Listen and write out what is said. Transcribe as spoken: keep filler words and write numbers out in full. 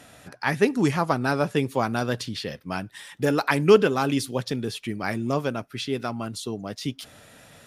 I think we have another thing for another t-shirt, man. The, I know Delali is watching the stream. I love and appreciate that man so much. He